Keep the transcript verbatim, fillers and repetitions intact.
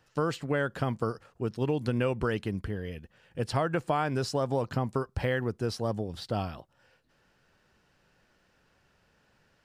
First wear comfort with little to no break-in period. It's hard to find this level of comfort paired with this level of style.